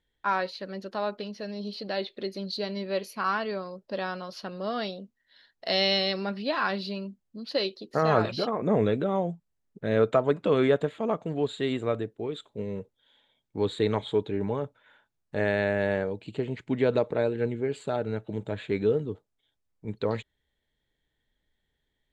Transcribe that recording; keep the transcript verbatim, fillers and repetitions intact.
Acha, mas eu tava pensando em a gente dar de presente de aniversário pra nossa mãe, é uma viagem. Não sei, o que que você Ah, acha? legal. Não, legal. É, eu tava, então, eu ia até falar com vocês lá depois, com você e nossa outra irmã, é, o que que a gente podia dar pra ela de aniversário, né? Como tá chegando. Então,